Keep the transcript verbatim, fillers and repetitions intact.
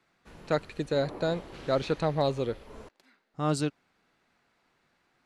Taktiki cəhətdən yarışa tam hazırıq. Hazır.